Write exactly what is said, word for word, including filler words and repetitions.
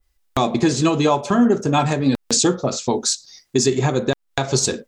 Because, you know, the alternative to not having a surplus, folks, is that you have a deficit.